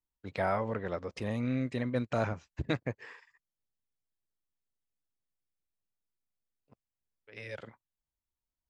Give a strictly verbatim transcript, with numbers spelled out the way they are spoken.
Complicado porque las dos tienen, tienen ventajas. Ver,